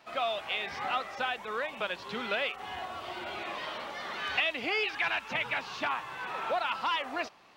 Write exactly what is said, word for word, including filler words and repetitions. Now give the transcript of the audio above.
is outside the ring, but it's too late. And he's gonna take a shot. What a high risk.